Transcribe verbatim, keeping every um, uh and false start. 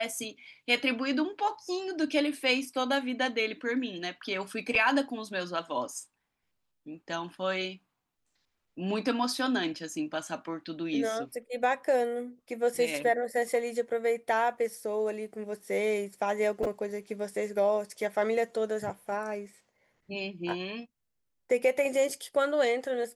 tivesse retribuído um pouquinho do que ele fez toda a vida dele por mim, né? Porque eu fui criada com os meus avós. Então foi muito emocionante, assim, passar por tudo isso. Nossa, que bacana que vocês É. tiveram chance ali de aproveitar a pessoa ali com vocês, fazer alguma coisa que vocês gostam, que a família toda já faz. Uhum. Porque tem gente que quando entra nesse